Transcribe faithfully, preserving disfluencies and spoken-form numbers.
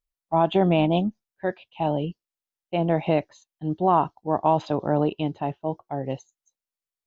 Roger Manning, Kirk Kelly, Vander Hicks, and Block were also early anti-folk artists.